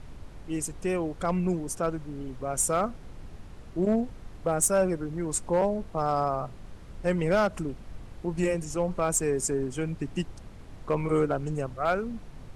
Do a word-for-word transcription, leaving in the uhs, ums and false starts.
Et c'était au Camp Nou, au stade de Barça, où Barça est revenu au score par un miracle, ou bien disons par ces, ces jeunes pépites comme euh, Lamine Yamal,